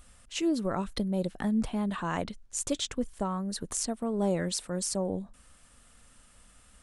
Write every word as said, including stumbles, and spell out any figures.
Shoes were often made of untanned hide, stitched with thongs with several layers for a sole.